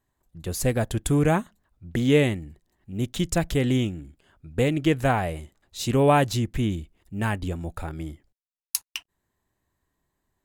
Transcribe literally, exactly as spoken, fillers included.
Josega Tutura, Bien, Nikita Keling, Ben Githae, Shirowa G P, Nadia Mukami.